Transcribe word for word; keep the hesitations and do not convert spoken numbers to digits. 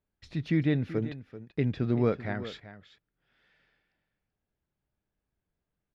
Institute infant into the workhouse.